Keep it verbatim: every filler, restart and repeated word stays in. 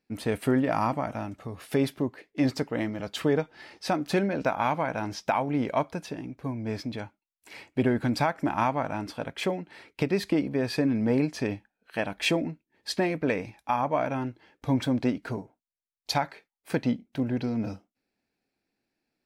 til at følge Arbejderen på Facebook, Instagram eller Twitter, samt tilmelde dig Arbejderens daglige opdatering på Messenger. Vil du i kontakt med Arbejderens redaktion, kan det ske ved at sende en mail til redaktion bindestreg arbejderen punktum d k. Tak fordi du lyttede med.